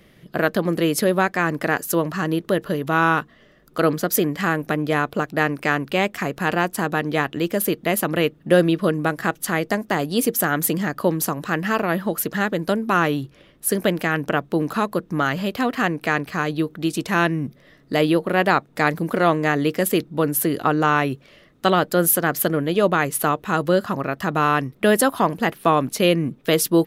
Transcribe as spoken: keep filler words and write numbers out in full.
รัฐมนตรีช่วยว่าการกระทรวงพาณิชย์เปิดเผยว่ากรมทรัพย์สินทางปัญญาผลักดันการแก้ไขพระราชบัญญัติลิขสิทธิ์ได้สำเร็จโดยมีผลบังคับใช้ตั้งแต่ยี่สิบสามสิงหาคมสองพันห้าร้อยหกสิบห้าเป็นต้นไปซึ่งเป็นการปรับปรุงข้อกฎหมายให้เท่าทันการค้ายุคดิจิทัลและยกระดับการคุ้มครองงานลิขสิทธิ์บนสื่อออนไลน์ตลอดจนสนับสนุนนโยบายซอฟต์พาวเวอร์ของรัฐบาลโดยเจ้าของแพลตฟอร์มเช่น Facebook